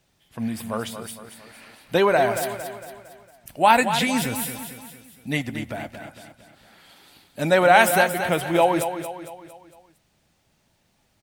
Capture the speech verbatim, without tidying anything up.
from these verses, they would ask, why did Jesus need to be baptized? And they would ask that because we always